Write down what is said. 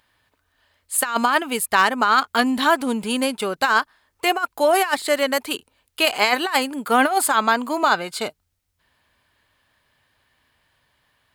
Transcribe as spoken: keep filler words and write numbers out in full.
સામાન વિસ્તારમાં અંધાધૂંધીને જોતાં, તેમાં કોઈ આશ્ચર્ય નથી કે એરલાઇન ઘણો સામાન ગુમાવે છે.